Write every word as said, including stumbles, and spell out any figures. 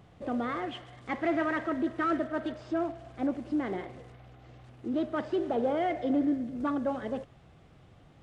Hommage, après avoir accordé tant de protection à nos petits malades. Il est possible d'ailleurs, et nous nous demandons avec